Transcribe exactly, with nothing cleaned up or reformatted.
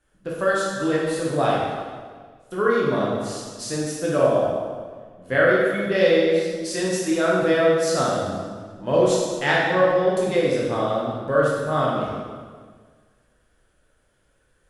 The first glimpse of light. Three months since the dawn. Very few days since the unveiled sun, most admirable to gaze upon, burst upon me.